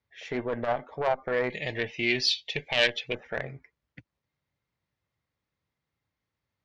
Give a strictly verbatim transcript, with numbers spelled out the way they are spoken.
She would not cooperate and refused to fight with Frank.